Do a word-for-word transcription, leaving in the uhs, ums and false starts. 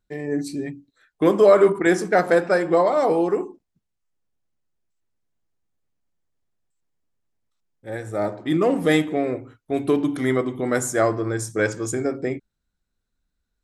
Gente, quando olha o preço, o café tá igual a ouro. É, exato. E não vem com, com todo o clima do comercial do Nespresso. Você ainda tem